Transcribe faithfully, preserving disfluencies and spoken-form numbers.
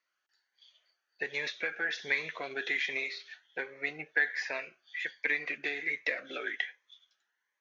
The newspaper's main competition is the "Winnipeg Sun", a print daily tabloid.